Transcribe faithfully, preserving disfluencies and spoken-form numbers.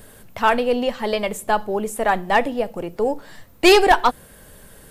ಠಾಣೆಯಲ್ಲಿ ಹಲ್ಲೆ ನಡೆಸಿದ ಪೊಲೀಸರ ನಡೆಯ ಕುರಿತು ತೀವ್ರ